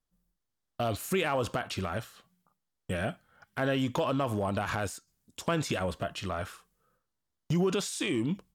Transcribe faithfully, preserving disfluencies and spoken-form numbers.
uh, three hours battery life. Yeah. And then you got another one that has twenty hours battery life. You would assume